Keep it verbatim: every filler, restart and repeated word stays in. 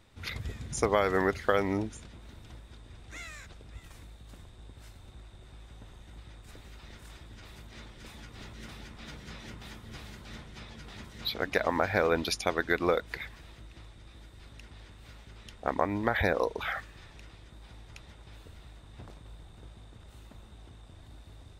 Surviving with friends. Should I get on my hill and just have a good look? I'm on my hill.